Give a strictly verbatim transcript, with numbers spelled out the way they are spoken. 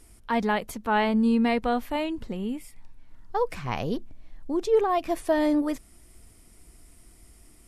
I'd like to buy a new mobile phone, please. OK. Would you like a phone with